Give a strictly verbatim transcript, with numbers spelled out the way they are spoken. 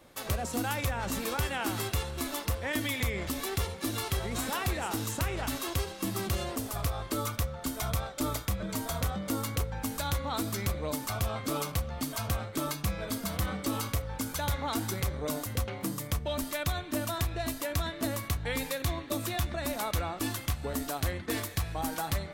Para Zoraida, Silvana, Emily y Zaira, Zaira. Porque mande, mande, que mande, en el mundo siempre habrá buena gente, mala gente.